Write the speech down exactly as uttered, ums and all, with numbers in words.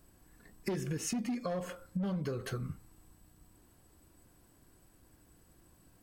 is the city of Nondalton.